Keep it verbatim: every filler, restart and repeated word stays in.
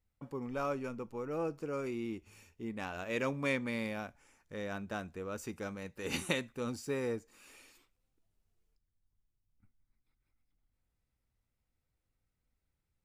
por un lado, yo ando por otro y, y nada, era un meme a- eh, andante básicamente. Entonces,